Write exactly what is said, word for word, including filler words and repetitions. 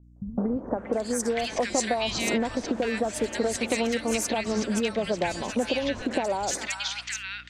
bliska, która wie, że osoba na hospitalizację, która jest osobą niepełnosprawną, wjeżdża za darmo. Na terenie szpitala